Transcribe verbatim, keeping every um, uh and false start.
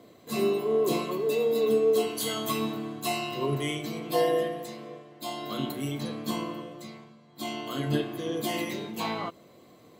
கொடியில மல்லிகை மணக்குதே